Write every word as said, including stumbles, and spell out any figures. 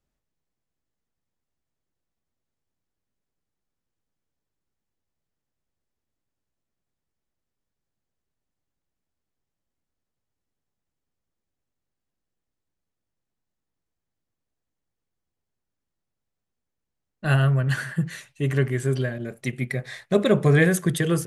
Ah, bueno, sí, creo que esa es la, la típica. No, pero podrías escucharlos